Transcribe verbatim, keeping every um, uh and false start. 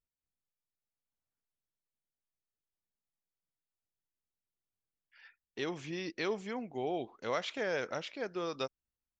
Eu vi, eu vi um gol. Eu acho que é, acho que é do, da